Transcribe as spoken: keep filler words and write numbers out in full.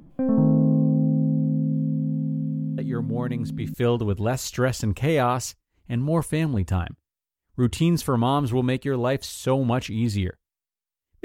Let your mornings be filled with less stress and chaos and more family time. Routines for moms will make your life so much easier.